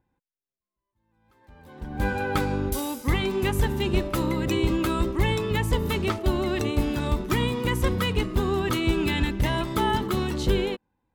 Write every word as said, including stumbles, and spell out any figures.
Oh, bring us a figgy pudding, oh, bring us a figgy pudding, oh, bring us a figgy pudding and a cup of good cheese.